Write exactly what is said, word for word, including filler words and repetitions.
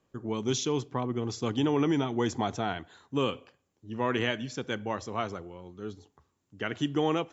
Well, this show's probably going to suck. You know what? Let me not waste my time. Look, you've already had, you set that bar so high. It's like, well, there's got to keep going up